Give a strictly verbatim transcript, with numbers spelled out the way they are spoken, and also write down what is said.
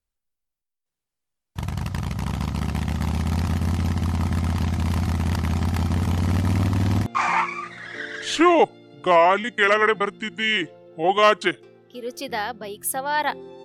Show ಗಾಲಿ ಕೆಳಗಡೆ ಬರ್ತಿದ್ದಿ, ಹೋಗಾಚೆ ಕಿರುಚಿದ bike ಸವಾರ.